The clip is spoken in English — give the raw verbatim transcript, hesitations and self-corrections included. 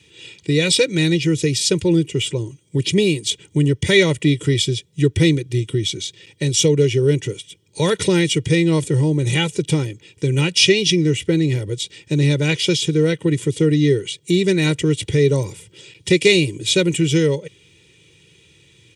The asset manager is a simple interest loan, which means when your payoff decreases, your payment decreases, and so does your interest. Our clients are paying off their home in half the time. They're not changing their spending habits, and they have access to their equity for thirty years, even after it's paid off. Take AIM, seven two zero